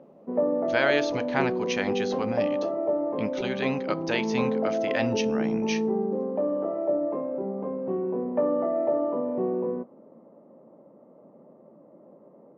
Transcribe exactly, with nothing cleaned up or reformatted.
Various mechanical changes were made, including updating of the engine range.